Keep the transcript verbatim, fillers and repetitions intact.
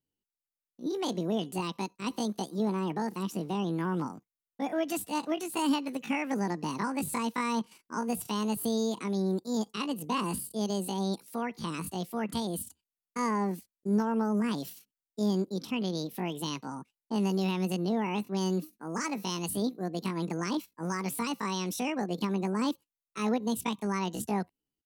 You may be weird, Zach, but I think that you and I are both actually very normal. We're, we're just uh, we're just ahead of the curve a little bit. All this sci-fi, all this fantasy, I mean, it, at its best, it is a forecast, a foretaste of normal life in eternity, for example. In the new heavens and new earth, when a lot of fantasy will be coming to life, a lot of sci-fi, I'm sure, will be coming to life, I wouldn't expect a lot of dystopia.